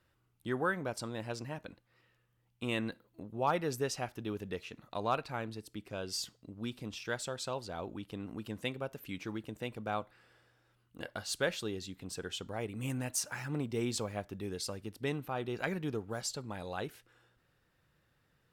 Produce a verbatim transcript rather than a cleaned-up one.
You're worrying about something that hasn't happened. And why does this have to do with addiction? A lot of times it's because we can stress ourselves out. We can we can think about the future. We can think about, especially as you consider sobriety, man, that's how many days do I have to do this? Like, it's been five days. I got to do the rest of my life.